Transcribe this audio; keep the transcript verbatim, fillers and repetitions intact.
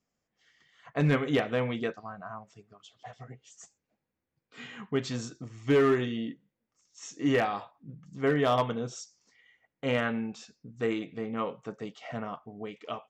And then, yeah, then we get the line, I don't think those are memories. Which is very, yeah, very ominous. And they they know that they cannot wake up